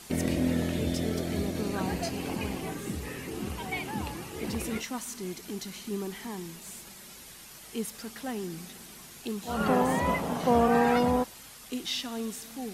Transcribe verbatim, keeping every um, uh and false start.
It's communicated in a variety of ways. It is entrusted into human hands, is proclaimed in human spirit. It shines forth